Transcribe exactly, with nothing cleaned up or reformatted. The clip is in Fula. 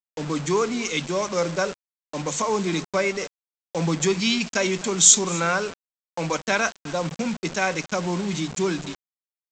ombo jooɗi e jooɗorgal ombo fawndiri koyɗe ombo jogii kayitol surnal ombo tara ngam humpitaade kabaruuji jolɗi